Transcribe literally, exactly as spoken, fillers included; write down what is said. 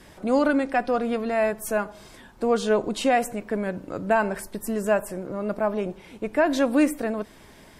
партнерами, которые являются тоже участниками данных специализаций, направлений, и как же выстроен вот